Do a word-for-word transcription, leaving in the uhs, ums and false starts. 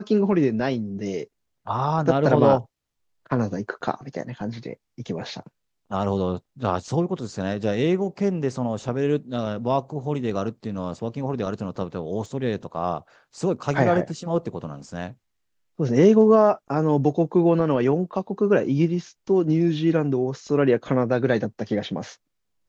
ーキングホリデーないんで、ああ、だったらまあ、なるほど。カナダ行くか、みたいな感じで行きました。なるほど。じゃあ、そういうことですよね。じゃあ、英語圏でその喋れる、なんかワークホリデーがあるっていうのは、ワーキングホリデーがあるっていうのは、多分オーストラリアとか、すごい限られはいはい。てしまうってことなんですね。そうですね。英語が、あの、母国語なのはよんカ国ぐらい、イギリスとニュージーランド、オーストラリア、カナダぐらいだった気がします。